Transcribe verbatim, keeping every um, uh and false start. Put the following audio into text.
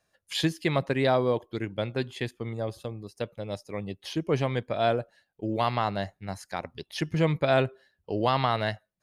Wszystkie materiały, o których będę dzisiaj wspominał, są dostępne na stronie trzy poziomy kropka p l łamane na skarby. trzy poziomy kropka p l łamane